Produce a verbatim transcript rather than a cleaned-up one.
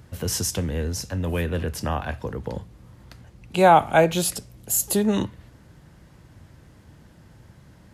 the system is and the way that it's not equitable. Yeah, I just, student